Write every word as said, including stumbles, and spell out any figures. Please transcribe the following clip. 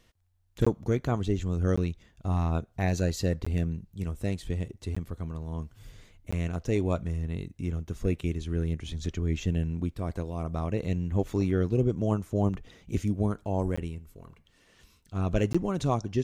So great conversation with Hurley. Uh, as I said to him, you know, thanks for to him for coming along. And I'll tell you what, man, it, you know, Deflategate is a really interesting situation, and we talked a lot about it, and hopefully you're a little bit more informed if you weren't already informed. Uh, but I did want to talk just